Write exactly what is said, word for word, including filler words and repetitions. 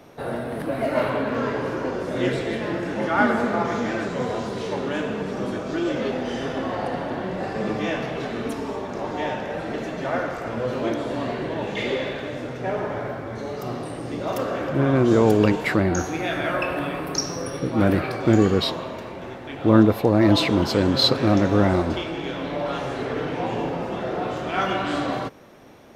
And the old Link trainer. Many, many of us learned to fly instruments in sitting on the ground.